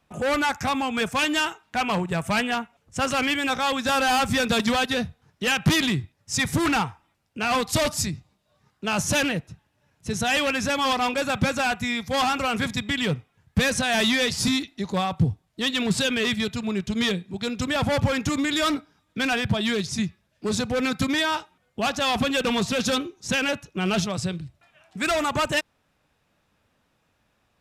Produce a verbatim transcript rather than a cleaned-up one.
kuona kama umefanya kama hujafanya. Sasa mimi nakaa wizara ya afya, nitajuaje? Ya pili, Sifuna na Otsotsi na Senate sasa hivi walisema wanaongeza pesa ati four hundred fifty billion. Pesa ya U H C iko hapo. Nyinyi mseme hivyo tu, munitumie. Mkinitumia four point two million, mimi nalipa U H C. Msiponitumia, wacha wafanye demonstration Senate na National Assembly. Vile unapata